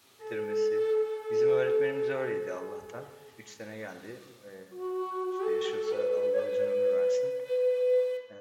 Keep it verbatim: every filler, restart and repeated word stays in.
Bizim öğretmenimiz öyleydi Allah'tan. Üç sene geldi. Ee, işte yaşıyorsa Allah uzun ömür versin.